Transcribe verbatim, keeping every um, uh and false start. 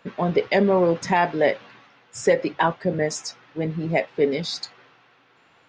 on the emerald tablet, said the alchemist when he had finished.